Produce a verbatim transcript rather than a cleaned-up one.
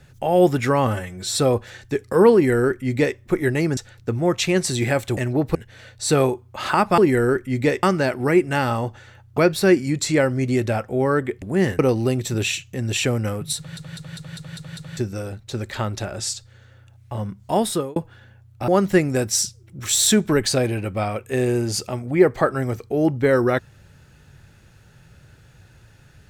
all the drawings. So the earlier you get put your name in, the more chances you have to, and we'll put, so hop earlier, you get on that right now, website U T R media dot org, win. Put a link to the sh- in the show notes to the to the contest. Um, also, uh, one thing that's super excited about is um, we are partnering with Old Bear Records.